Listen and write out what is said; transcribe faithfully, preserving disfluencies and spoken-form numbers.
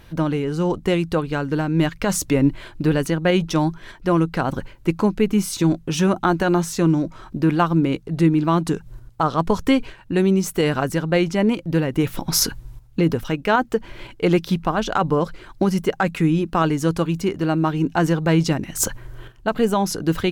dans les eaux territoriales de la mer Caspienne de l'Azerbaïdjan dans le cadre des compétitions Jeux internationaux de l'armée deux mille vingt-deux, a rapporté le ministère azerbaïdjanais de la Défense. Les deux frégates et l'équipage à bord ont été accueillis par les autorités de la marine azerbaïdjanaise. La présence de frégates